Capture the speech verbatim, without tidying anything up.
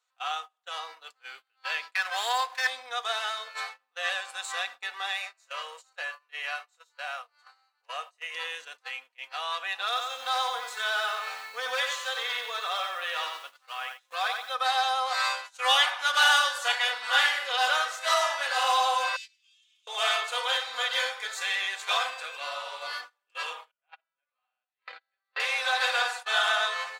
Out on the poop deck and walking about, there's the second mate, so steady and so stout. What he is a thinking of, he doesn't know himself. We wish that he would hurry up and strike, strike the bell. Strike the bell, second mate, let us go below. Well, to windward you can see it's going to blow. Look, see that it has fell.